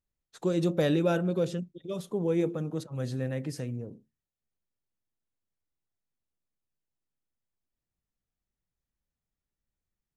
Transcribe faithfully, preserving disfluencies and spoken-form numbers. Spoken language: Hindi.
उसको ये जो पहली बार में क्वेश्चन मिलेगा उसको वही अपन को समझ लेना है कि सही है वो।